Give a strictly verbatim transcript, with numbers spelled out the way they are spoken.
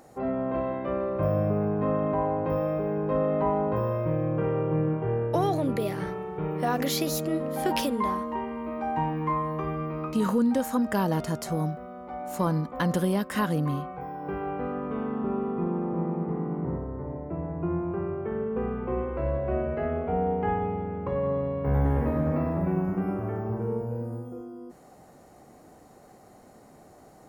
Ohrenbär. Hörgeschichten für Kinder. Die Hunde vom Galata-Turm von Andrea Karimi.